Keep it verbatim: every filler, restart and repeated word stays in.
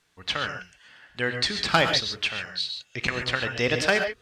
return. There are two types of returns. It can return a data type